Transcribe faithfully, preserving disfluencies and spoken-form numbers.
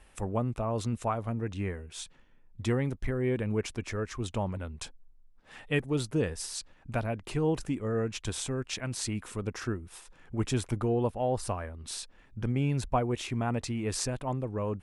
for one thousand five hundred years, during the period in which the Church was dominant. It was this that had killed the urge to search and seek for the truth, which is the goal of all science, the means by which humanity is set on the road